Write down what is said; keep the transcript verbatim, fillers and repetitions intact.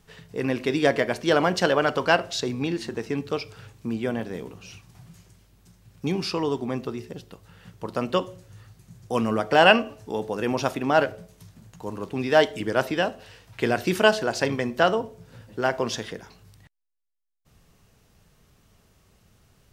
en el que diga que a Castilla-La Mancha le van a tocar seis mil setecientos millones de euros. Ni un solo documento dice esto. Por tanto, o nos lo aclaran o podremos afirmar con rotundidad y veracidad que las cifras se las ha inventado la consejera.